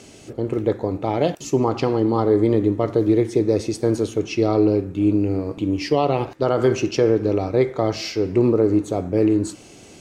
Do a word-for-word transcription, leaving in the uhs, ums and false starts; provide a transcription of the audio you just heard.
Pentru decontare, suma cea mai mare vine din partea Direcției de Asistență Socială din Timișoara, dar avem și cereri de la Recaș, Dumbrăvița, Belinț.